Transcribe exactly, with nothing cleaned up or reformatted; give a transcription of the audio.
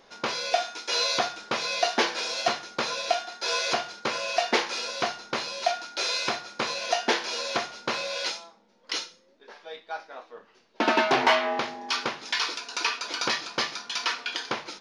Dit twee kaskraffen.